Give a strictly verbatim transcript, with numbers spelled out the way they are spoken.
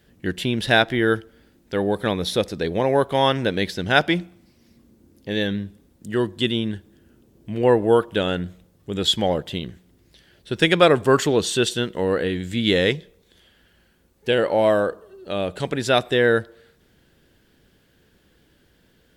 Your team's happier. They're working on the stuff that they want to work on that makes them happy. And then you're getting more work done with a smaller team. So think about a virtual assistant or a V A. There are uh, companies out there